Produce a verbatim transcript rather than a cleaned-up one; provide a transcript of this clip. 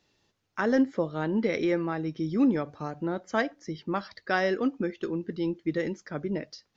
Allen voran der ehemalige Juniorpartner zeigt sich machtgeil und möchte unbedingt wieder ins Kabinett.